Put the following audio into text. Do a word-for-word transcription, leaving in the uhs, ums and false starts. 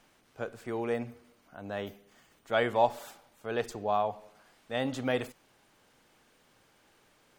put the fuel in, and they drove off for a little while. The engine made a